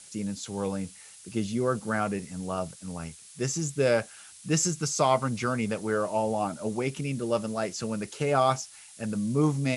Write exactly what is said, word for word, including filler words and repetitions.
and swirling, because you are grounded in love and light. This is the this is the sovereign journey that we're all on, awakening to love and light. So when the chaos and the movement